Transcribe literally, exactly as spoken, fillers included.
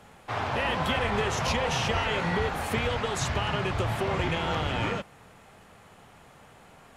And getting this just shy of midfield, they'll spot it at the forty-nine.